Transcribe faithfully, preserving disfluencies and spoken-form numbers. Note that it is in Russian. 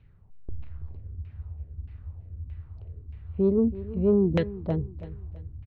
фильм вендетта